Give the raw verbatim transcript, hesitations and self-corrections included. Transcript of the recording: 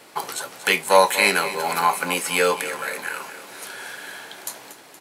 Oh, there's a big volcano going off in Ethiopia right now.